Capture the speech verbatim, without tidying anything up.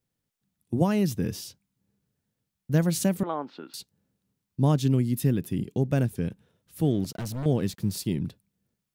Why is this? There are several answers. Marginal utility or benefit falls as more is consumed.